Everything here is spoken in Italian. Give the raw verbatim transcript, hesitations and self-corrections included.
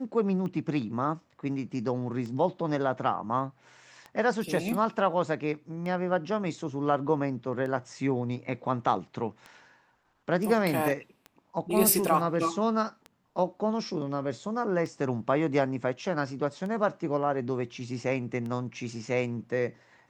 cinque minuti prima, quindi ti do un risvolto nella trama, era successa Sì. un'altra cosa che mi aveva già messo sull'argomento relazioni e quant'altro. Ok. Praticamente ho Di che si conosciuto una tratta? persona, ho conosciuto una persona all'estero un paio di anni fa e c'è una situazione particolare dove ci si sente e non ci si sente